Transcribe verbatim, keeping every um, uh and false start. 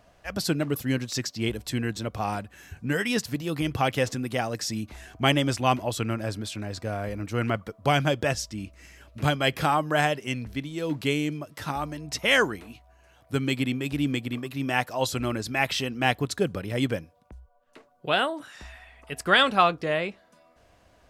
Episode number three hundred sixty-eight of Two Nerds in a Pod, nerdiest video game podcast in the galaxy. My name is Lam, also known as Mister Nice Guy, and I'm joined my, by my bestie, by my comrade in video game commentary, the Miggity Miggity Miggity Miggity Mac, also known as Mac Shin. Mac, what's good, buddy? How you been? Well, it's Groundhog Day.